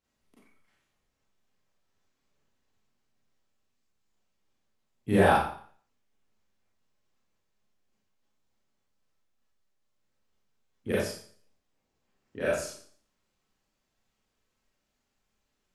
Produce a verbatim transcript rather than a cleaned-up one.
Yeah. Yes. Yes.